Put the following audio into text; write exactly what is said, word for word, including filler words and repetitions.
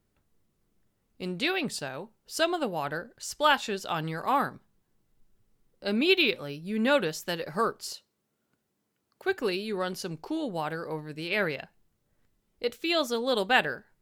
In doing so, some of the water splashes on your arm. Immediately, you notice that it hurts. Quickly, you run some cool water over the area. It feels a little better,